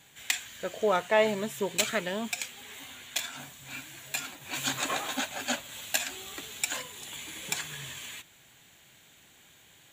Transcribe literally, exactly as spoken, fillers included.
กระขั่วไก่ให้มันสุกนะคะเนาะ